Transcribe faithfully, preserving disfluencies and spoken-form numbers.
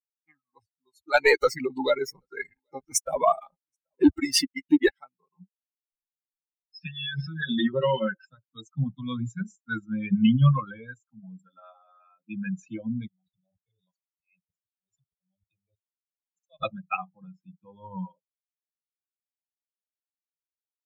los, los planetas y los lugares donde, donde estaba el Principito y viajando, ¿no? Sí, ese libro, exacto, es como tú lo dices, desde niño lo lees como desde la dimensión de las metáforas y todo.